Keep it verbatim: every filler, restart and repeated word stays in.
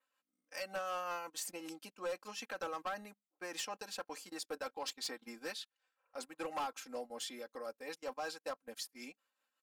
ένα, στην ελληνική του έκδοση καταλαμβάνει περισσότερες από χίλιες πεντακόσιες σελίδες. Ας μην τρομάξουν όμως οι ακροατές, διαβάζεται απνευστή.